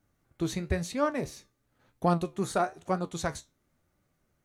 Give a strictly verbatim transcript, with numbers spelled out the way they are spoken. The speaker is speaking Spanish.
tus intenciones. Cuando tus, cuando tus acciones